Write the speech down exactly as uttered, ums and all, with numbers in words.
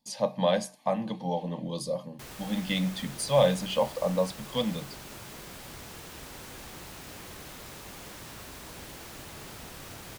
Es hat meist angeborene Ursachen, wohingegen Typ zwei sich oft anders begründet.